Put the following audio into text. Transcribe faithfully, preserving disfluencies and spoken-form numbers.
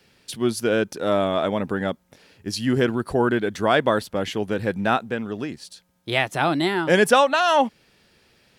was that uh, I want to bring up is you had recorded a Dry Bar special that had not been released. Yeah, it's out now. And it's out now.